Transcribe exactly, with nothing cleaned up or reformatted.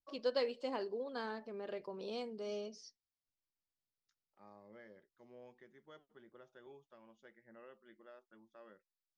poquito te vistes alguna que me recomiendes. A ver, ¿cómo qué tipo de películas te gustan? O no sé, ¿qué género de películas te gusta ver?